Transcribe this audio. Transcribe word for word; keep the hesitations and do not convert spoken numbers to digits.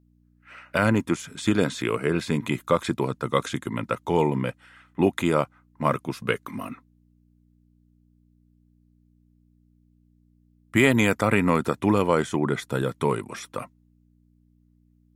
Äänitys Silensio Helsinki kaksituhattakaksikymmentäkolme, lukija Markus Beckman. Pieniä tarinoita tulevaisuudesta ja toivosta.